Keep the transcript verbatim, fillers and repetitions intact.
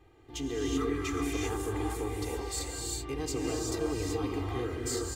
Legendary creature from African folktales. It has a reptilian-like appearance.